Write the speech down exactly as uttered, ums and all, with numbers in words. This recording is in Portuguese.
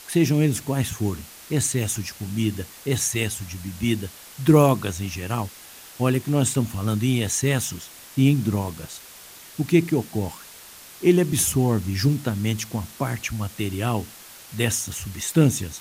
sejam eles quais forem, excesso de comida, excesso de bebida, drogas em geral. Olha que nós estamos falando em excessos e em drogas. O que que ocorre? Ele absorve juntamente com a parte material dessas substâncias